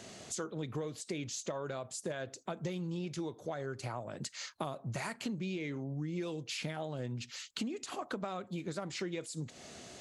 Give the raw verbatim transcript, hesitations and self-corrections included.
certainly growth stage startups that uh, they need to acquire talent. Uh, that can be a real challenge. Can you talk about, because I'm sure you have some